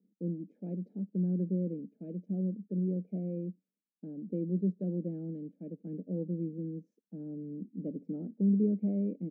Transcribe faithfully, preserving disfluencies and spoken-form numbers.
when you try to talk them out of it and you try to tell them it's going to be okay, um, they will just double down and try to find all the reasons um, that it's not going to be okay, and